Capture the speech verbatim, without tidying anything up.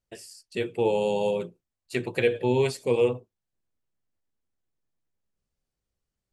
Tipo, tipo Crepúsculo.